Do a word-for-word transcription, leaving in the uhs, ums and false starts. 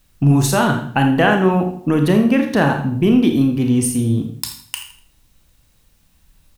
Musa andano no jangirta bindi Ingilisi.